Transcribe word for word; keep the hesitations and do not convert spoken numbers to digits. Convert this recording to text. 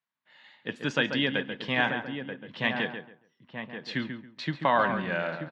It's this idea that you can't, you can't get, you can't get too too far in the uh,